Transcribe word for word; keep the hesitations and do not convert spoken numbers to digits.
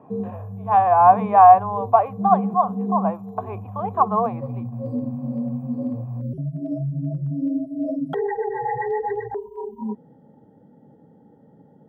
Yeah, yeah, I mean, yeah, I know, but it's not, it's not, it's not like, okay, it's only comfortable when you sleep.